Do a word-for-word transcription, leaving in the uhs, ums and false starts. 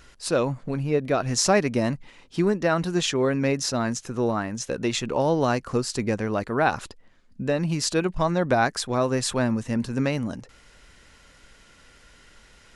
So, when he had got his sight again, he went down to the shore and made signs to the lions that they should all lie close together like a raft. Then he stood upon their backs while they swam with him to the mainland.